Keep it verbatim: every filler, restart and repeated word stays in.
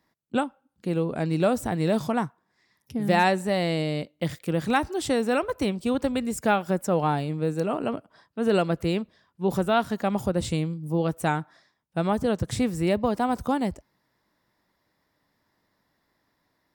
לא, כאילו, אני לא עושה, אני לא יכולה. כן. ואז, איך, כאילו, החלטנו שזה לא מתאים, כי הוא תמיד נזכר אחרי צהריים, וזה לא, לא, וזה לא מתאים, והוא חזר אחרי כמה חודשים, והוא רצה, ואמרתי לו, תקשיב, זה יהיה באותה מתכונת.